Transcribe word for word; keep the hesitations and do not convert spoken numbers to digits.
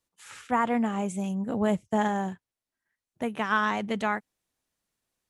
fraternizing with the the guy, the dark